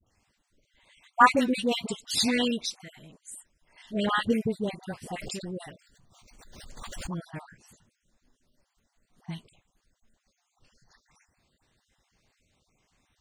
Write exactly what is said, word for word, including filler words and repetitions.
I can begin to change things, and I can begin to affect your will on earth. Thank you.